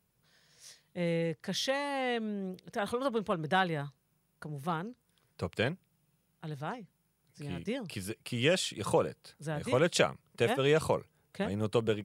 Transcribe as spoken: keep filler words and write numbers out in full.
קשה, אנחנו לא מדברים פה על מדליה, כמובן. טופ עשר? הלוואי, זה אדיר. כי יש יכולת. זה אדיר. יכולת שם, תפר היא יכול. ראינו אותו